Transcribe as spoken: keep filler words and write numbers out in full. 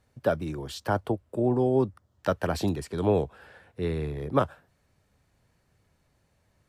ンタビューをしたところだったらしいんですけども、えー、まあ